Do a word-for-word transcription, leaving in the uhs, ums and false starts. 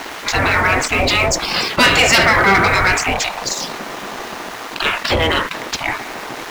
to my Redskin jeans, but the zipper part of my Redskin jeans. I didn't know.